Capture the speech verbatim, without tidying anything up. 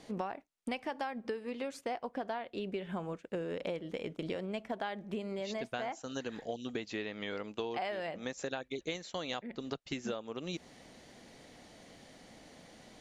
var. Ne kadar dövülürse o kadar iyi bir hamur e, elde ediliyor. Ne kadar dinlenirse. İşte ben sanırım onu beceremiyorum. Doğru evet. diyorsun. Mesela en son yaptığımda pizza hamurunu